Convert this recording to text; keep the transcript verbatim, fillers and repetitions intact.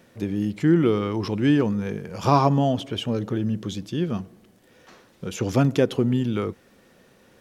Des véhicules, aujourd'hui, on est rarement en situation d'alcoolémie positive. Sur vingt-quatre mille